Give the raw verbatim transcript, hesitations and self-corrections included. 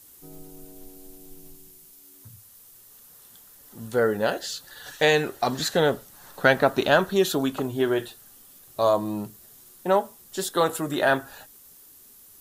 Very nice. And I'm just going to crank up the amp here so we can hear it, um, you know, just going through the amp.